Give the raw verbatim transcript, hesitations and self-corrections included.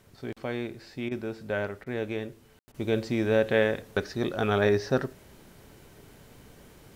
So if I see this directory again, you can see that a lexical analyzer